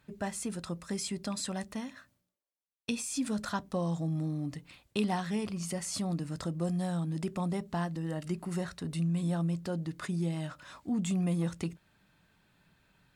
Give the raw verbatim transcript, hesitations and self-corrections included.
passez votre précieux temps sur la terre? Et si votre apport au monde et la réalisation de votre bonheur ne dépendaient pas de la découverte d'une meilleure méthode de prière ou d'une meilleure technique,